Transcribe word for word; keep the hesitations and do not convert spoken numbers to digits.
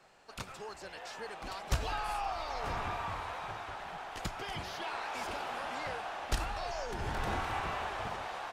Looking towards an attritive knockout. Whoa! Big shot! He's got him right here. Oh!